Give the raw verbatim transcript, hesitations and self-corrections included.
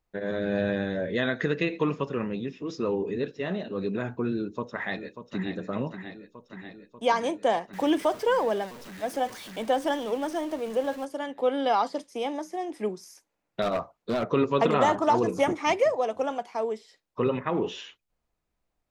آه يعني كده كده كل فتره لما يجيب فلوس لو قدرت يعني ابقى اجيب لها كل فتره حاجه جديده، فاهمه؟ يعني انت كل فترة ولا مثلا، انت مثلا نقول مثلا انت بينزل لك مثلا كل عشر ايام مثلا فلوس، اه لا، كل فتره هتجيب لها كل عشر هحاول ايام حاجة ولا كل ما تحوش؟ كل ما احوش.